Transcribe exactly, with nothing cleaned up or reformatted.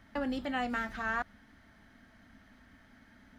วันนี้เป็นอะไรมาคะ